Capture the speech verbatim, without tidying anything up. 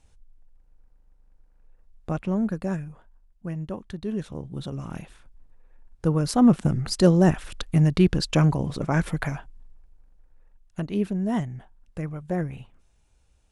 But long ago, when Doctor Dolittle was alive, there were some of them still left in the deepest jungles of Africa. And even then, they were very,